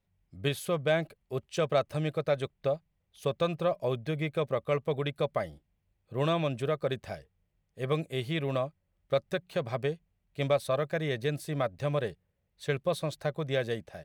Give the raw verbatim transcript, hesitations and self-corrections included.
ବିଶ୍ୱ ବ୍ୟାଙ୍କ୍ ଉଚ୍ଚ ପ୍ରାଥମିକତାଯୁକ୍ତ, ସ୍ୱତନ୍ତ୍ର ଔଦ୍ୟୋଗିକ ପ୍ରକଳ୍ପଗୁଡ଼ିକ ପାଇଁ ଋଣ ମଞ୍ଜୁର କରିଥାଏ ଏବଂ ଏହି ଋଣ ପ୍ରତ୍ୟକ୍ଷ ଭାବେ କିମ୍ବା ସରକାରୀ ଏଜେନ୍ସି ମାଧ୍ୟମରେ ଶିଳ୍ପ ସଂସ୍ଥାକୁ ଦିଆଯାଇଥାଏ ।